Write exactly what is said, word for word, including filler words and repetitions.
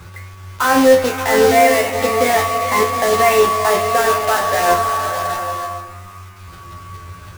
All music and lyrics written and arranged by John Butler.